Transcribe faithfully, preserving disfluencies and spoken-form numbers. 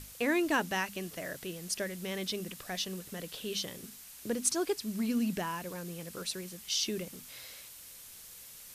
Erin got back in therapy and started managing the depression with medication, but it still gets really bad around the anniversaries of his shooting.